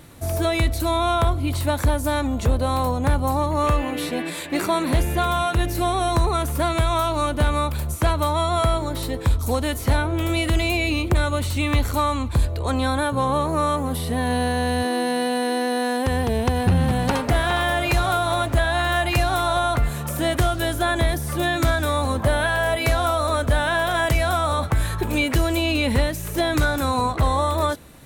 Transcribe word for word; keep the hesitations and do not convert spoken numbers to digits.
سایه تو هیچ وقت ازم جدا نباشه، میخوام حساب تو از همه آدما سواشه. خودت هم میدونی نباشی میخوام دنیا نباشه. دریا دریا صدا بزن اسم منو، دریا دریا میدونی حس منو.